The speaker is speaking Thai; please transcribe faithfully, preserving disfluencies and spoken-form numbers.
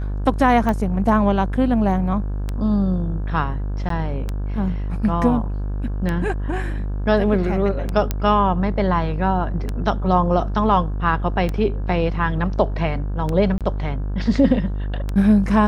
ตกใจอะค่ะเสียงมันดังเวลาคลื่นแรงๆเนาะอืมค่ะใช่ค่ะก็ก็นะก็ไม่เป็นไรไม่เป็นไรก็ก็ไม่เป็นไรก็ต้องลองต้องลองพาเขาไปที่ไปทางน้ำตกแทนลองเล่นน้ำตกแทนค่ะ